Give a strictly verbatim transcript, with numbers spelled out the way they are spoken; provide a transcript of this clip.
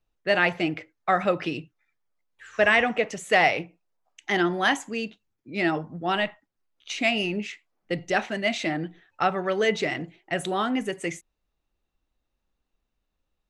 that I think are hokey, but I don't get to say. And unless we, you know, want to change the definition of a religion, as long as it's a